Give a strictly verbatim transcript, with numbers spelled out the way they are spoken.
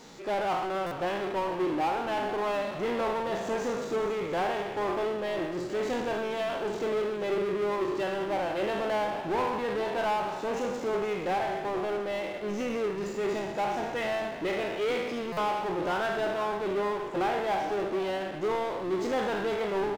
कर अपना bank account भी लॉग इन ऐड करवाएं। जिन लोगों ने सोशल सिक्योरिटी डायरेक्ट पोर्टल में रजिस्ट्रेशन करनी है उसके लिए भी मेरी वीडियो इस चैनल पर अवेलेबल है। वो वीडियो देखकर आप सोशल सिक्योरिटी डायरेक्ट पोर्टल में इजीली रजिस्ट्रेशन कर सकते हैं। लेकिन एक चीज मैं आपको बताना चाहता हूँ कि जो फ्लाई रियासतें होती हैं, जो निचले दर्जे के लोग